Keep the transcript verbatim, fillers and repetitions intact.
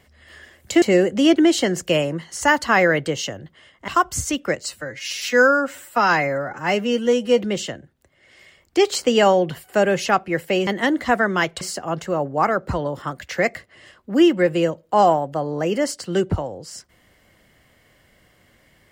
Two, The Admissions Game, Satire Edition. Top secrets for surefire Ivy League admission. Ditch the old Photoshop your face and uncover my twist onto a water polo hunk trick. We reveal all the latest loopholes.